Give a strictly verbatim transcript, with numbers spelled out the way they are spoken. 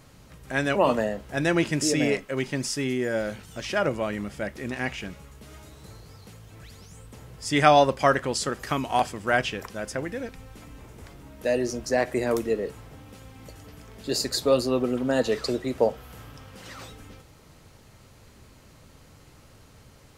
And then, Come on, man. And then we can Be see we can see uh, a shadow volume effect in action. See how all the particles sort of come off of Ratchet? That's how we did it. That is exactly how we did it. Just expose a little bit of the magic to the people.